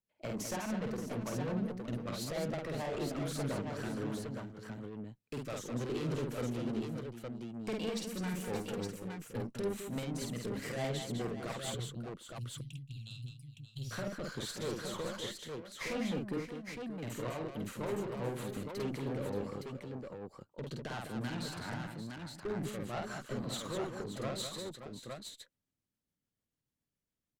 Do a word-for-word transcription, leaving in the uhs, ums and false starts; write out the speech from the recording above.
En samen met een compagnon een pastijbakkerij in Amsterdam te gaan runnen. Ik was onder de indruk van Lini. Ten eerste van haar foto, een tof mens met een grijs boorkapsel. Grappig gestreept schort, geen make-up en vooral een vrolijk hoofd met tinkelende ogen. Op de tafel naast haar, onverwacht en als groot contrast,